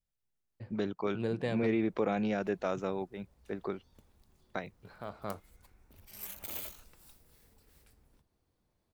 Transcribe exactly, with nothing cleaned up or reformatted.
बिल्कुल। मिलते हैं अपन। मेरी भी पुरानी यादें ताज़ा हो गई। बिल्कुल। बाय। हाँ हाँ।